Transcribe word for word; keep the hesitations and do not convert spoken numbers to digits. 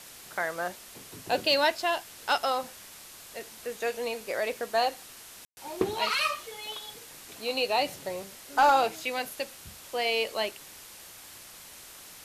Karma. Okay, watch out. Uh-oh. Does Jojo need to get ready for bed? I need ice, ice cream. You need ice cream. Oh, she wants to play, like,